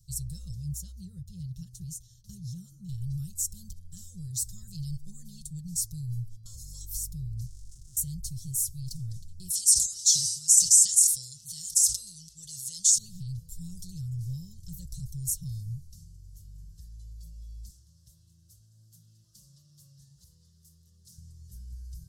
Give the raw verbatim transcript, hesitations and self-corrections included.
Years ago, in some European countries, a young man might spend hours carving an ornate wooden spoon, a love spoon, sent to his sweetheart. If his courtship was successful, that spoon would eventually hang proudly on a wall of the couple's home.